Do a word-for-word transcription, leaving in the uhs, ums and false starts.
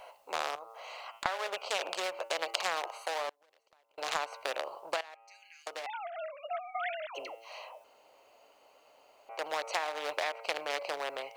Mom, I really can't give an account for what it's like in the hospital, but I do know that the mortality of African American women